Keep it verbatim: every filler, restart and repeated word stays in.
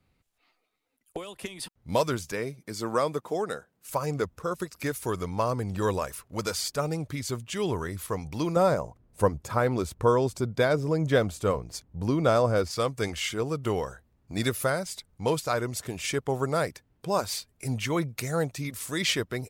Oil Kings. Mother's Day is around the corner. Find the perfect gift for the mom in your life with a stunning piece of jewelry from Blue Nile. From timeless pearls to dazzling gemstones, Blue Nile has something she'll adore. Need it fast? Most items can ship overnight. Plus, enjoy guaranteed free shipping